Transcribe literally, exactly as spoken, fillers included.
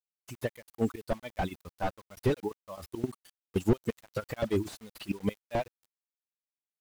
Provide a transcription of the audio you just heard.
titeket konkrétan megállítottátok, mert tényleg ott tartunk, hogy volt még hát a kb. huszonöt kilométer,